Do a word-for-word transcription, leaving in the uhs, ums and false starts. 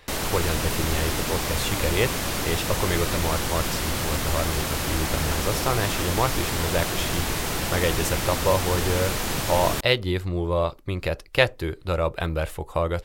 hogyan definiáljuk a podcast sikerét, és akkor még ott a Mart Marci volt a harmadik, aki ült az asztalnál, és ugye a Marci és az Ákos így megegyezett abba, hogy ha egy év múlva minket kettő darab ember fog hallgatni,